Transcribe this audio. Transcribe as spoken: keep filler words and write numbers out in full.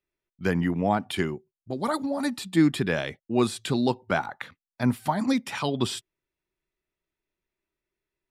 than you want to. But what I wanted to do today was to look back and finally tell the story